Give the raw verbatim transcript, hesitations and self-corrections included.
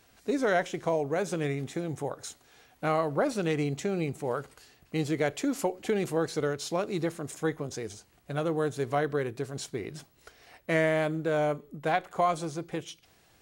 These are actually called resonating tuning forks. Now, a resonating tuning fork means you've got two tuning forks that are at slightly different frequencies. In other words, they vibrate at different speeds. And uh, that causes the pitch